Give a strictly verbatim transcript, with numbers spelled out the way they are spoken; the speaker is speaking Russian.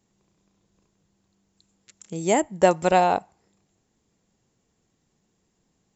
яд добра